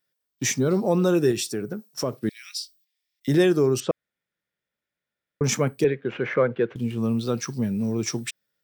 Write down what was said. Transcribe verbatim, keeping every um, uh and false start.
düşünüyorum. Onları değiştirdim ufak bir nüans. İleri doğru konuşmak gerekiyorsa şu anki yatırımcılarımızdan çok memnunum. Orada çok bir